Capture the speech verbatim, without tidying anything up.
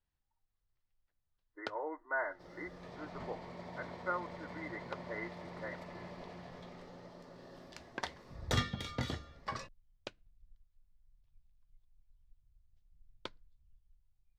The old man leaped through the book and fell to reading the page he came to.